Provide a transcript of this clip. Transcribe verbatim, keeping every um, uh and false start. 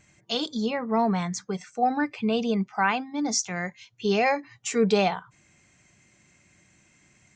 eight-year romance with former Canadian Prime Minister Pierre Trudeau.